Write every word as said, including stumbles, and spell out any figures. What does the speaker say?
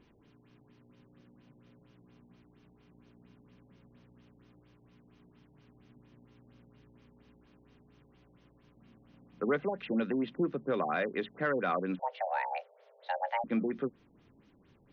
The reflection of these two papillae is carried out in such a way so that they can be